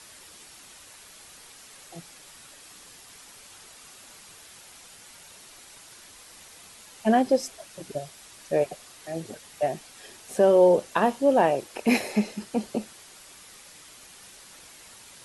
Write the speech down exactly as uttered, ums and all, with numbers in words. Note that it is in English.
Can I just yeah, sorry. I- Yeah. So I feel like